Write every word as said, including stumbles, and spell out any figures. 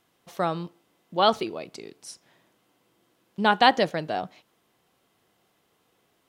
from wealthy white dudes. Not that different though.